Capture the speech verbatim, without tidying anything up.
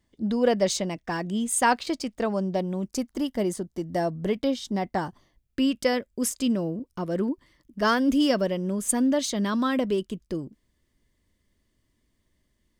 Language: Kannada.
ದೂರದರ್ಶನಕ್ಕಾಗಿ ಸಾಕ್ಷ್ಯಚಿತ್ರವೊಂದನ್ನು ಚಿತ್ರೀಕರಿಸುತ್ತಿದ್ದ ಬ್ರಿಟಿಷ್ ನಟ ಪೀಟರ್ ಉಸ್ಟಿನೋವ್ ಅವರು ಗಾಂಧೀ ಅವರನ್ನು ಸಂದರ್ಶನ ಮಾಡಬೇಕಿತ್ತು.